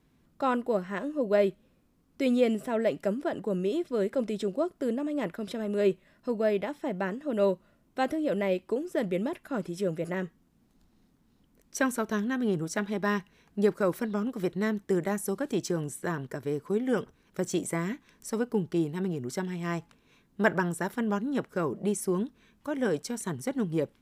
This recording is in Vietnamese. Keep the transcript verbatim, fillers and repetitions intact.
con của hãng Huawei. Tuy nhiên, sau lệnh cấm vận của Mỹ với công ty Trung Quốc từ năm hai nghìn không trăm hai mươi, Huawei đã phải bán Honor và thương hiệu này cũng dần biến mất khỏi thị trường Việt Nam. Trong sáu tháng năm hai nghìn không trăm hai mươi ba, nhập khẩu phân bón của Việt Nam từ đa số các thị trường giảm cả về khối lượng và trị giá so với cùng kỳ năm hai nghìn không trăm hai mươi hai. Mặt bằng giá phân bón nhập khẩu đi xuống có lợi cho sản xuất nông nghiệp.